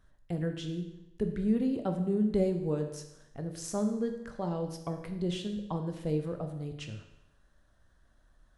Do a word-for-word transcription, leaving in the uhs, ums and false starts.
Energy, the beauty of noonday woods and of sunlit clouds are conditioned on the favor of nature.